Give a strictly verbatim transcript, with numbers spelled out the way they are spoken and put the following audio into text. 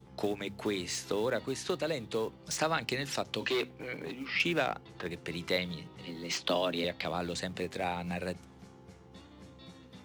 come questo. Ora, questo talento stava anche nel fatto che eh, riusciva, perché per i temi e le storie a cavallo sempre tra narrativa